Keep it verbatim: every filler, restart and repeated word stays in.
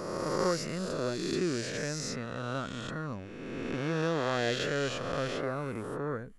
I choose partiality for it.